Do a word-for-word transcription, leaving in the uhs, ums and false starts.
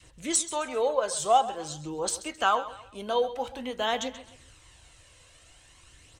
vistoriou as obras do hospital e, na oportunidade,